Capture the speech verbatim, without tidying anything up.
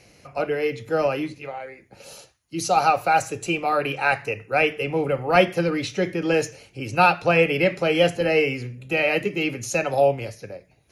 underage girl. I used to, you know, I mean, you saw how fast the team already acted, right? They moved him right to the restricted list. He's not playing. He didn't play yesterday. He's, I think they even sent him home yesterday.